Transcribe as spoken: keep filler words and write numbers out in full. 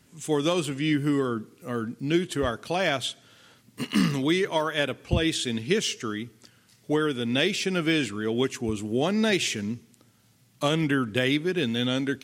For those of you who are, are new to our class, we are at a place in history where the nation of Israel, which was one nation under David and then under